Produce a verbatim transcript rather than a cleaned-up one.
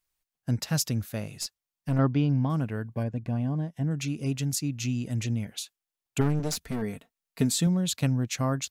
and testing phase and are being monitored by the Guyana Energy Agency G engineers. During this period, consumers can recharge